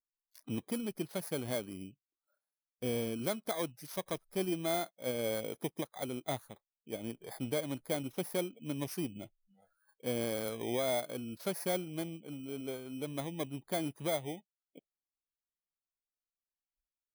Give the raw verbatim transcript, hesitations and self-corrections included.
أن كلمة الفشل هذه آه لم تعد فقط كلمة آه تطلق على الآخر. يعني إحنا دائما كان الفشل من نصيبنا، آه والفشل من لما هم بإمكان يتباهوا